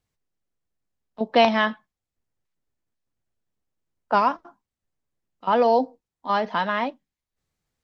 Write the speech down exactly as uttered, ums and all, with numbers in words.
Ok ha. Có. Có luôn. Ôi thoải mái.